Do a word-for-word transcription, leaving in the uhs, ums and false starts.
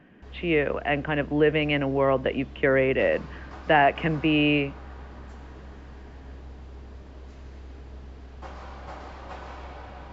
to you and kind of living in a world that you've curated that can be